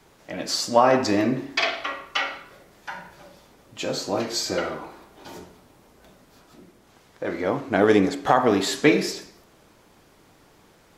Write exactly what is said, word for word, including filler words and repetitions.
and it slides in just like so. There we go. Now everything is properly spaced.